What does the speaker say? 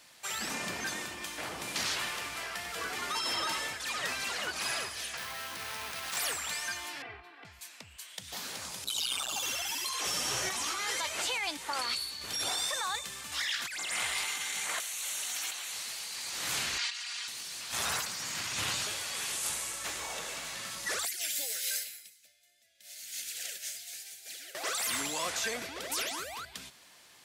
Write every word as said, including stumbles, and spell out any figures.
For us. Come on. Go for it. You watching?